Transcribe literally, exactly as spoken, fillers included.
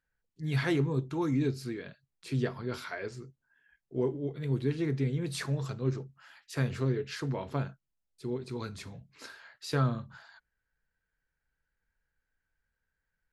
你还有没有多余的资源去养活一个孩子？我我那我觉得这个定义，因为穷有很多种，像你说的也吃不饱饭，就就很穷，像